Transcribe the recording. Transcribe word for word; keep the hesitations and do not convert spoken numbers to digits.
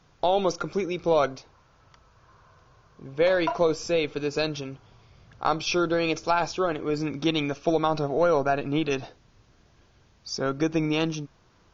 almost completely plugged. Very close save for this engine. I'm sure during its last run it wasn't getting the full amount of oil that it needed. So good thing the engine